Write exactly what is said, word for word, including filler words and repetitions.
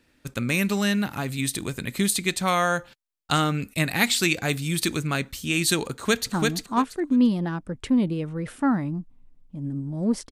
with the mandolin. I've used it with an acoustic guitar. Um, and actually, I've used it with my piezo-equipped... Tom equipped, offered me an opportunity of referring, in the most